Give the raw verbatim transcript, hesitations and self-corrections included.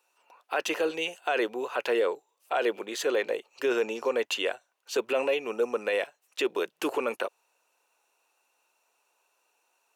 आथिखालनि आरिमु हाथायाव आरिमुनि सोलायनाय गोहोनि गनायथिया जोबलांनाय नुनो मोननाया जोबोद दुखुनांथाव।